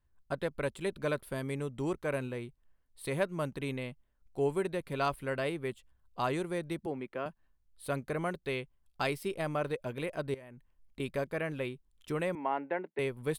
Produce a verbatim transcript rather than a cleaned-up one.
ਅਤੇ ਪ੍ਰਚਲਿਤ ਗ਼ਲਤਫ਼ਹਿਮੀ ਨੂੰ ਦੂਰ ਕਰਨ ਲਈ ਸਿਹਤ ਮੰਤਰੀ ਨੇ ਕੋਵਿਡ ਦੇ ਖ਼ਿਲਾਫ਼ ਲੜਾਈ ਵਿੱਚ ਆਯੁਰਵੇਦ ਦੀ ਭੂਮਿਕਾ, ਸੰਕ੍ਰਮਣ ਤੇ ਆਈਸੀਐੱਮਆਰ ਦੇ ਅਗਲੇ ਅਧਿਐਨ, ਟੀਕਾਕਰਨ ਲਈ ਚੁਣੇ ਮਾਨਦੰਡ ਤੇ ਵਿਸਤ੍ਰੁਤ